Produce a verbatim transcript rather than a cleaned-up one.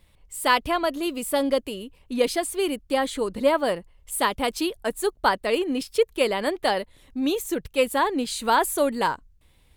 साठ्यामधली विसंगती यशस्वीरित्या शोधल्यावर, साठ्याची अचूक पातळी निश्चित केल्यानंतर मी सुटकेचा निःश्वास सोडला.